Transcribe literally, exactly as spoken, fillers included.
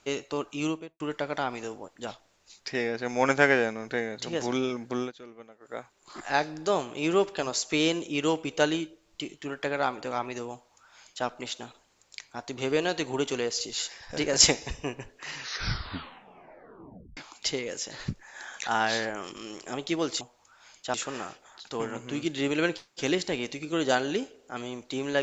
এ তোর ইউরোপের ট্যুরের টাকাটা আমি দেবো, যা। ঠিক আছে, মনে থাকে যেন। ঠিক আছে, ঠিক আছে, ভুল ভুললে চলবে না কাকা। একদম। ইউরোপ কেন, স্পেন, ইউরোপ, ইতালি ট্যুরের টাকাটা আমি তোকে আমি দেবো, চাপ নিস না। আর তুই ভেবে না তুই ঘুরে চলে এসেছিস, ঠিক আছে। ঠিক আছে। আর উম, আমি কি বলছি, চা শোন না, তোর হুম তুই হুম কি ড্রিম ইলেভেন খেলিস নাকি? তুই কি করে জানলি আমি টিম